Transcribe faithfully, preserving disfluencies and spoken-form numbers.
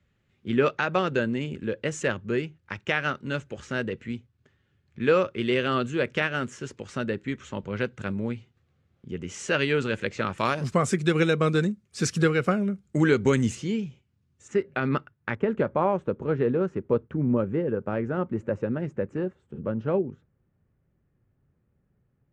Il a abandonné le S R B à quarante-neuf pour cent d'appui. Là, il est rendu à quarante-six pour cent d'appui pour son projet de tramway. Il y a des sérieuses réflexions à faire. Vous pensez qu'il devrait l'abandonner? C'est ce qu'il devrait faire, là? Ou le bonifier. C'est, à, à quelque part, ce projet-là, c'est pas tout mauvais, là. Par exemple, les stationnements incitatifs, c'est une bonne chose.